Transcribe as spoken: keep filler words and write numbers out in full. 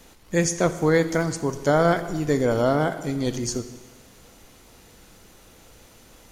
Esta fue transportada y degradada en el isótopo